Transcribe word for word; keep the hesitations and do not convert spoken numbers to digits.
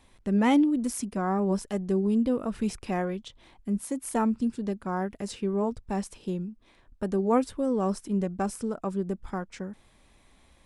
The man with the cigar was at the window of his carriage and said something to the guard as he rolled past him, but the words were lost in the bustle of the departure.